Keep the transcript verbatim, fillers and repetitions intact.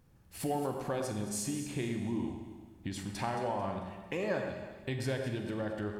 former President C K Wu, he's from Taiwan, and Executive Director